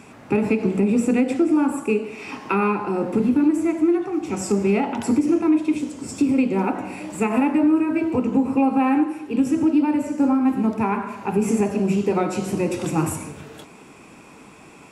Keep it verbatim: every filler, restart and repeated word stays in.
Perfektní, takže srdéčko z lásky a podíváme se, jak jsme na tom časově a co bychom tam ještě všechno stihli dát. Zahrada Moravy pod Buchlovem, jdu se podívat, jestli to máme v notách a vy si zatím užijte valčík Srdéčko z lásky.